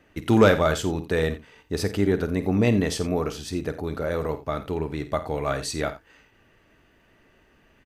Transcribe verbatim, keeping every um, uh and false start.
tulevaisuuteen, ja sä kirjoitat niin kuin menneessä muodossa siitä, kuinka Eurooppaan tulvii pakolaisia.